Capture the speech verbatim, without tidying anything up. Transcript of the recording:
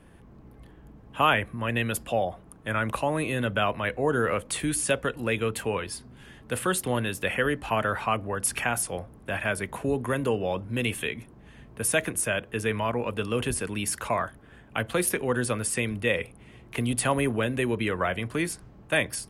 Hi, my name is Paul, and I'm calling in about my order of two separate LEGO toys. The first one is the Harry Potter Hogwarts Castle that has a cool Grindelwald minifig. The second set is a model of the Lotus Elise car. I placed the orders on the same day. Can you tell me when they will be arriving, please? Thanks.